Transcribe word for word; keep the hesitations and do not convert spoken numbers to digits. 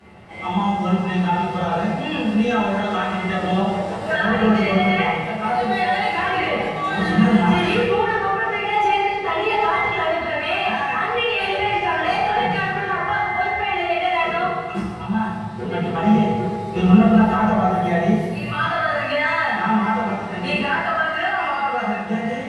அம்மா வந்து காட்டி போறாரு நீ அவரோட காட்டிட்டே போ